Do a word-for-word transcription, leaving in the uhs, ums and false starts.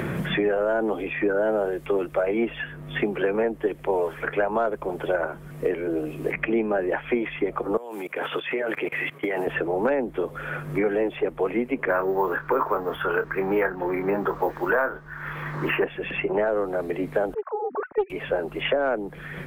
ciudadanos y ciudadanas de todo el país, simplemente por reclamar contra el, el clima de asfixia económica, social que existía en ese momento. Violencia política hubo después cuando se reprimía el movimiento popular y se asesinaron a militantes como Cortés y Santillán,